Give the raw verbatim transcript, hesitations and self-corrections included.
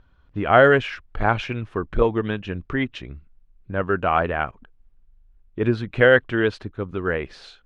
The Irish passion for pilgrimage and preaching never died out. It is a characteristic of the race.